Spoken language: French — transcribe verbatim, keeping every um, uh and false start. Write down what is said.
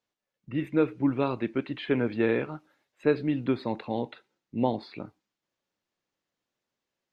dix-neuf boulevard des Petites Chenevières, seize mille deux cent trente Mansle